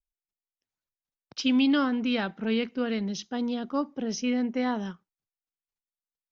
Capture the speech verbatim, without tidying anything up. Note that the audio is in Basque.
Tximino Handia proiektuaren Espainiako presidentea da.